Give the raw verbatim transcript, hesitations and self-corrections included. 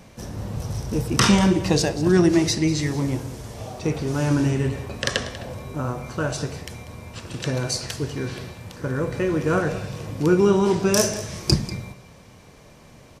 if you can, because that really makes it easier when you take your laminated uh, plastic to task with your cutter. Okay, we got her. Wiggle it a little bit.